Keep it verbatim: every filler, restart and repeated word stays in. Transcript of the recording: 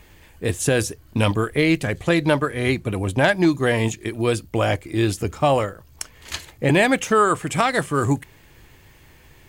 It says number eight. I played number eight, but it was not Newgrange. It was Black is the Color. An amateur photographer who